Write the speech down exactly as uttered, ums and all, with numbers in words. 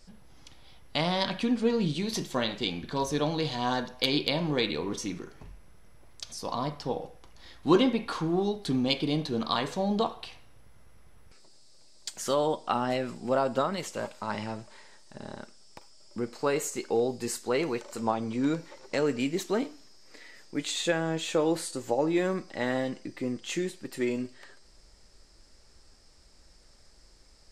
And I couldn't really use it for anything because it only had A M radio receiver. So I thought, wouldn't it be cool to make it into an iPhone dock? So I've what I've done is that I have uh, replaced the old display with my new L E D display, which uh, shows the volume, and you can choose between